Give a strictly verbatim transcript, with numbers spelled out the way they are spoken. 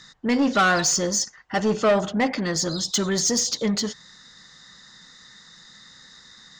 Many viruses have evolved mechanisms to resist interference